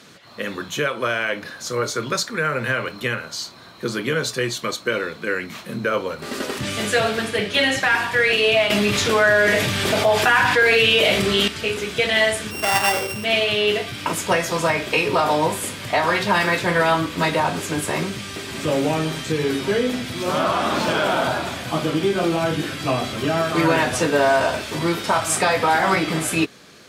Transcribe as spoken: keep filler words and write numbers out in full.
and we're jet lagged. So I said, let's go down and have a Guinness, because the Guinness tastes much better there in, in Dublin. And so we went to the Guinness factory and we toured the whole factory and we tasted Guinness that is made. This place was like eight levels. Every time I turned around, my dad was missing. So one, two, three. We went up to the rooftop sky bar where you can see